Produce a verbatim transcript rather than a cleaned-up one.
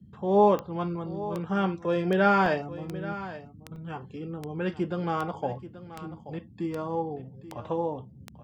โทษมันมันมันห้ามตัวเองไม่ได้อะมันไม่ได้มันอยากกินอะมันไม่ได้กินตั้งนานนะขอกินนิดเดียวขอโทษ